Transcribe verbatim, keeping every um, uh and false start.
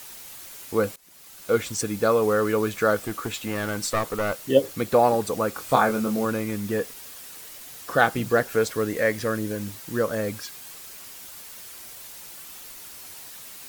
with Ocean City, Delaware. We'd always drive through Christiana and stop at that yep. McDonald's at like five in the morning and get crappy breakfast where the eggs aren't even real eggs.